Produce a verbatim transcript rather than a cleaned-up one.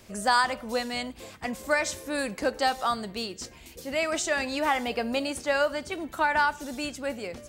exotic women, and fresh food cooked up on the beach. Today we're showing you how to make a mini stove that you can cart off to the beach with you.